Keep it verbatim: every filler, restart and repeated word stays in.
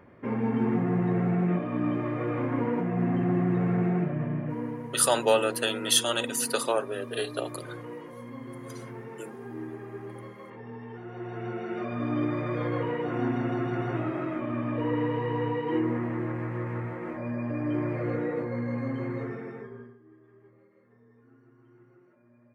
میخوام بالاترین نشان افتخار بهت اهدا کنم.